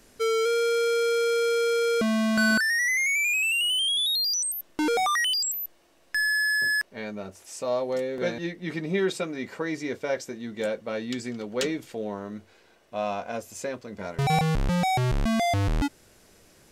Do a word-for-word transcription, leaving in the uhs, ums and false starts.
And that's the saw wave. And you, you can hear some of the crazy effects that you get by using the waveform uh, as the sampling pattern.